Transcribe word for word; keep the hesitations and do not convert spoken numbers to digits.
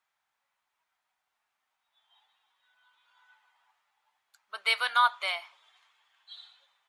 But they were not there.